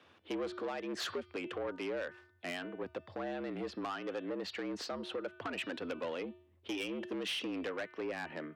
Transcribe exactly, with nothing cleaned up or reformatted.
He was gliding swiftly toward the earth, and, with the plan in his mind of administering some sort of punishment to the bully, he aimed the machine directly at him.